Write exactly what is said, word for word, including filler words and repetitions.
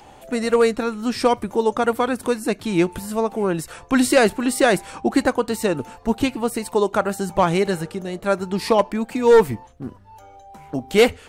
Prenderam a entrada do shopping, colocaram várias coisas aqui. Eu preciso falar com eles. Policiais, policiais, o que tá acontecendo? Por que que vocês colocaram essas barreiras aqui na entrada do shopping? O que houve? Hum. O quê?